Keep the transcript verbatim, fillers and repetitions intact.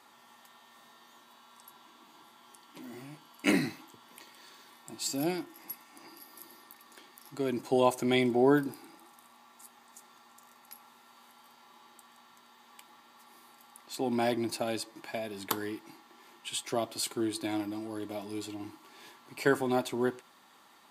Alright, that's that. Go ahead and pull off the main board. This little magnetized pad is great. Just drop the screws down and don't worry about losing them. Be careful not to rip